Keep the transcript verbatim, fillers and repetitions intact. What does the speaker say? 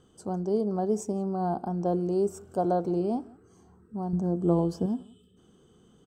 So வந்து இந்த மாதிரி சேம் அந்த லேஸ் கலர்லேயே வந்து ப்ளவுஸு.